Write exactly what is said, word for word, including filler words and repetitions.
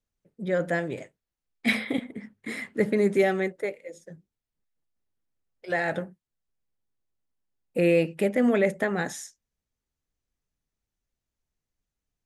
Yo también. Definitivamente eso. Claro. Eh, ¿qué te molesta más?